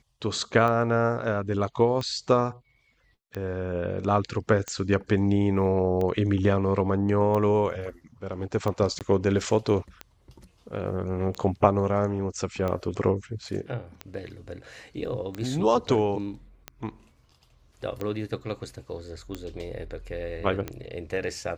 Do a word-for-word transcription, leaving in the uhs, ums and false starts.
Toscana, eh, della costa, eh, l'altro pezzo di Appennino emiliano-romagnolo, è veramente fantastico. Ho delle foto eh, con panorami mozzafiato proprio, sì. Ah, bello, bello. Io ho Il vissuto per... nuoto... mm, mm, No, volevo dirti ancora questa cosa, scusami, eh, vai, perché vai. è interessante.